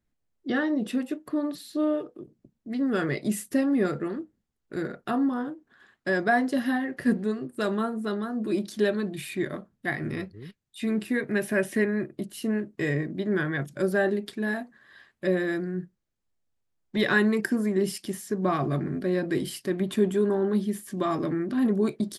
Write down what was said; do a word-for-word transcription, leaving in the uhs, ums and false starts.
Yani çocuk konusu bilmiyorum ya, istemiyorum. Ee, ama e, bence her kadın zaman zaman bu ikileme düşüyor. Hı Yani hı. çünkü mesela senin için e, bilmiyorum ya, özellikle e, bir anne kız ilişkisi bağlamında ya da işte bir çocuğun olma hissi bağlamında hani bu